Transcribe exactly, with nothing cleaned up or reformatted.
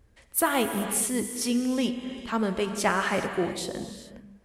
再一次经历他们被加害的过程。